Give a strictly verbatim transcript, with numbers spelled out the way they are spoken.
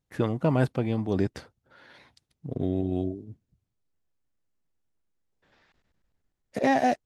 que eu nunca mais paguei um boleto. O... É,